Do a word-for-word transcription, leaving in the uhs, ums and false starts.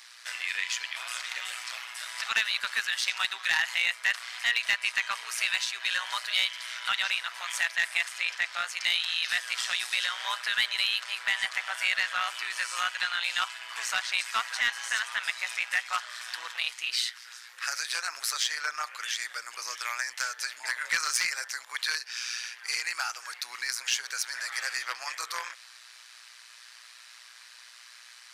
Ennyire is, hogy ülnöd kellett. Akkor reméljük a közönség majd ugrál helyetted. Említettétek a húsz éves jubileumot, ugye egy nagy aréna koncerttel kezdtétek az idei évet és a jubileumot. Mennyire ég még bennetek azért ez a tűz, ez az adrenalin a húszas év kapcsán, hiszen aztán megkezdtétek a turnét is. Hát, hogyha nem húszas év lenne, akkor is ég bennünk az adrenalin, tehát hogy nekünk ez az életünk, úgyhogy én imádom, hogy turnézünk, sőt, ezt mindenki nevében mondhatom.